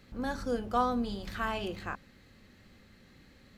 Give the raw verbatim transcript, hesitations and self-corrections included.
เมื่อคืนก็มีไข้ค่ะ